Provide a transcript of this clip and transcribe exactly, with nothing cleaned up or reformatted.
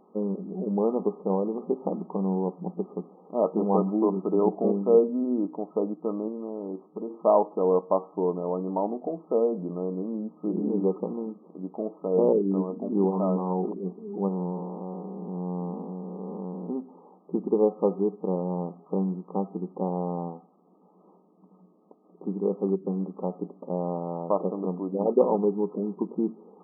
humana, você olha e você sabe quando uma pessoa, ah, a pessoa que sofreu consegue, consegue também, né, expressar o que ela passou, né? O animal não consegue, né? Nem isso ele, exatamente. ele consegue, é, então é complicado. E o animal, o que, que ele vai fazer para indicar que ele está... O que ele vai fazer para indicar que ele está passando por nada, ao mesmo tempo que